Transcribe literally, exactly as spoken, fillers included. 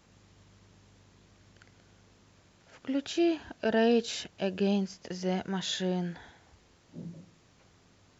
включи рейдж эгейнст зе машин